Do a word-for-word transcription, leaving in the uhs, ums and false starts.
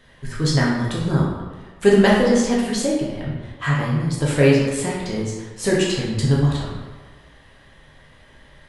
Ruth was now left alone, for the Methodist had forsaken him, having, as the phrase of the sect is, searched him to the bottom.